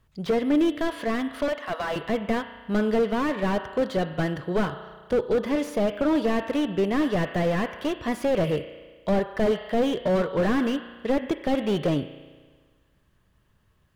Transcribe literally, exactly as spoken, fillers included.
Germany का Frankfurt हवाई अड्डा मंगलवार रात को जब बंद हुआ तो उधर सैकड़ों यात्री बिना यातायात के फंसे रहे और कल कई और उड़ानें रद्द कर दी गईं।